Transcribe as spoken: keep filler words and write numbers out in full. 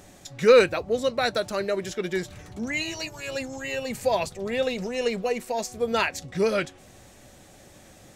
Good. That wasn't bad that time. Now we just got to do this really, really, really fast. Really, really way faster than that. Good.